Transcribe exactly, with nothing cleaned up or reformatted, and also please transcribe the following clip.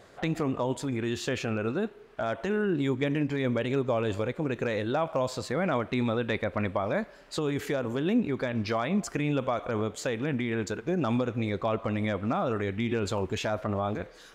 starting from counseling registration இருந்து till you get into a medical college வரைக்கும் இருக்கிற எல்லா ப்ராசஸையும் நம்ம டீம் வந்து டேக் கேர் பண்ணிப்பாங்க. So if you are willing you can join. ஸ்க்ரீனில் பார்க்குற வெப்சைட்டில் டீட்டெயில்ஸ் இருக்குது. நம்பருக்கு நீங்கள் கால் பண்ணிங்க அப்படின்னா அதோடைய டீட்டெயில்ஸ் உங்களுக்கு ஷேர் பண்ணுவாங்க.